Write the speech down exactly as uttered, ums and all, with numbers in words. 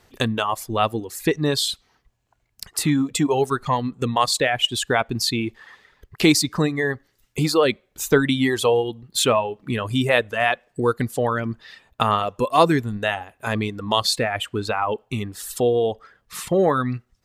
enough level of fitness to to overcome the mustache discrepancy. Casey Klinger, he's like thirty years old, so, you know, he had that working for him. Uh, but other than that, I mean, the mustache was out in full form.